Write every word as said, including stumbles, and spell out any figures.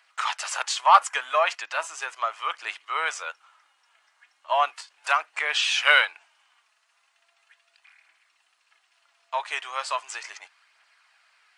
Gott, das hat schwarz geleuchtet. Das ist jetzt mal wirklich böse. Und Dankeschön. Okay, du hörst offensichtlich nicht.